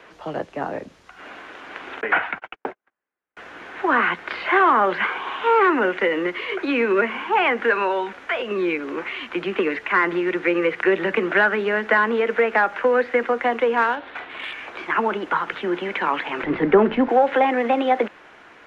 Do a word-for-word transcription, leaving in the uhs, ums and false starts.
Paulette Goddard. Why, Charles Hamilton, you handsome old thing, you. Did you think it was kind of you to bring this good-looking brother of yours down here to break our poor, simple country house? Listen, I want to eat barbecue with you, Charles Hamilton, so don't you go off landing with any other...